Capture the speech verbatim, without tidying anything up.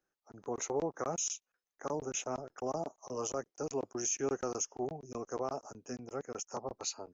En qualsevol cas, cal deixar clar a les actes la posició de cadascú i el que va entendre que estava passant.